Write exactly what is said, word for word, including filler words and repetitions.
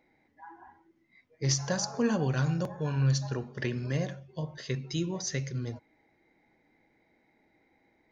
Estás colaborando con nuestro primer objetivo segmentado.